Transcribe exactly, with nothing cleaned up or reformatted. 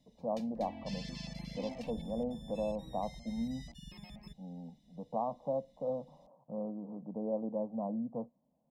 sociálními dávkami, které se teď měly, které stát umí vyplácet, kde je lidé znají. To je